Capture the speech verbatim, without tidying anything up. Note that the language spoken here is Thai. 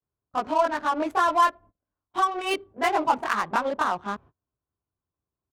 ขอโทษนะคะ ไม่ทราบว่าห้องนี้ได้ทำความสะอาดบ้างหรือเปล่าคะ